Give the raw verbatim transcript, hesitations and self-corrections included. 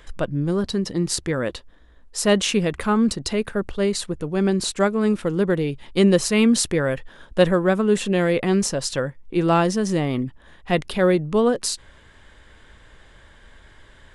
but militant in spirit, said she had come to take her place with the women struggling for liberty in the same spirit that her revolutionary ancestor, Eliza Zane, had carried bullets